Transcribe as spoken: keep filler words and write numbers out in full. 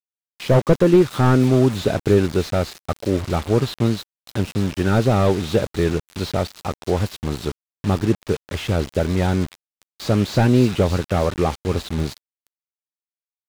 شوکت علی خان موٗد زٕ اپریل زٕ ساس اکوُہ لاہورس منٛز أمۍ سُنٛد جنازٕ آو زٕ اپریل زٕ ساس اکوُہَس منٛز مغرب تہٕ عشاءَس درمیان سمسانی جوہر ٹاور لاہورس منٛز